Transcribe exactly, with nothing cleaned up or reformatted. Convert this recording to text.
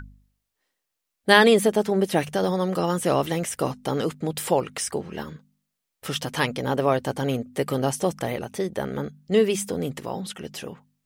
När han insett att hon betraktade honom gav han sig av längs gatan upp mot folkskolan. Första tanken hade varit att han inte kunde ha stått där hela tiden, men nu visste hon inte vad hon skulle tro.